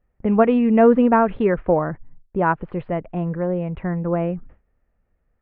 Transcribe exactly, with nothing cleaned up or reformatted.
"Then what are you nosing about here for?" the officer said angrily, and turned away.